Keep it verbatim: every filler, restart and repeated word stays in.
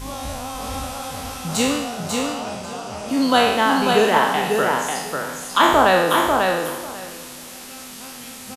Do, do, you might not be good at it at first. I thought I was, I thought I was